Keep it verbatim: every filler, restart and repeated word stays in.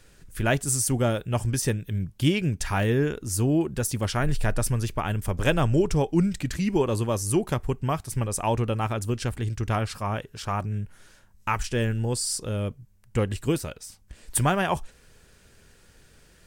Vielleicht ist es sogar noch ein bisschen im Gegenteil so, dass die Wahrscheinlichkeit, dass man sich bei einem Verbrenner Motor und Getriebe oder sowas so kaputt macht, dass man das Auto danach als wirtschaftlichen Totalschaden abstellen muss, äh, deutlich größer ist. Zumal man ja auch